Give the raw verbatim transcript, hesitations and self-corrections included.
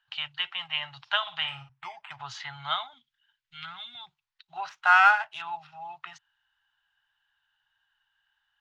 que dependendo também do que você não, não gostar, eu vou pensar